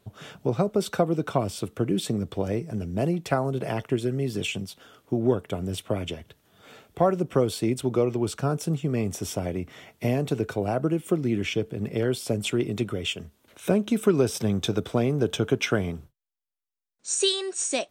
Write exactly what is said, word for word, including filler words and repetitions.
will help us cover the costs of producing the play and the many talented actors and musicians who worked on this project. Part of the proceeds will go to the Wisconsin Humane Society and to the Collaborative for Leadership in Air Sensory Integration. Thank you for listening to The Plane That Took a Train. Scene six.